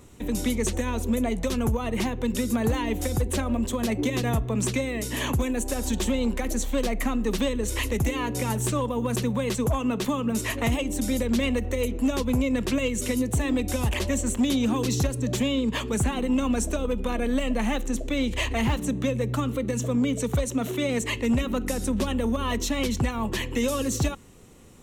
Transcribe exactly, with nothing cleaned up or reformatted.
Biggest doubts, man, I don't know what happened with my life. Every time I'm trying to get up, I'm scared. When I start to drink, I just feel like I'm the villain. The day I got sober was the way to all my problems. I hate to be the man that they ignoring in a place. Can you tell me, God, this is me, oh, it's just a dream. Was hiding on my story, but I learned I have to speak. I have to build the confidence for me to face my fears. They never got to wonder why I changed now. They always just